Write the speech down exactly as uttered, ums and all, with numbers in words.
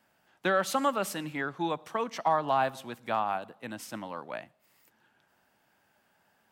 There are some of us in here who approach our lives with God in a similar way.